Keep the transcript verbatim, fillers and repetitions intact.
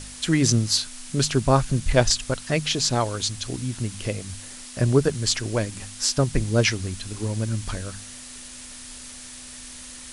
For reasons, Mister Boffin passed but anxious hours until evening came, and with it Mister Wegg, stumping leisurely to the Roman Empire.